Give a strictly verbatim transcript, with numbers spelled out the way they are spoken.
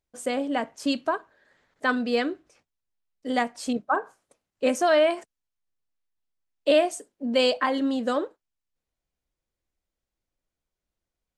¿Conoces la chipa? También la chipa. Eso es, es de almidón.